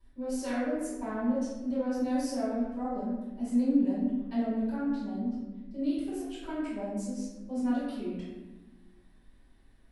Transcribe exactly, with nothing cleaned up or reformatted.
Where servants abounded there was no servant problem, as in England and on the Continent, the need for such contrivances was not acute.